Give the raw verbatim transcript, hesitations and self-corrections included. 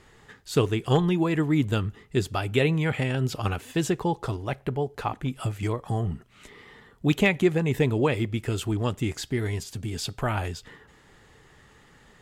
So the only way to read them is by getting your hands on a physical, collectible copy of your own. We can't give anything away because we want the experience to be a surprise.